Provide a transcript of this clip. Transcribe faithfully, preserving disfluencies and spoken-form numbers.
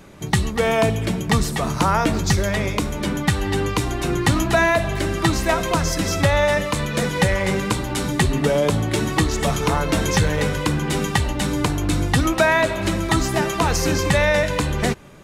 The red caboose behind the train. The red caboose, that was his name. The red caboose behind the train. The red caboose, that was his name.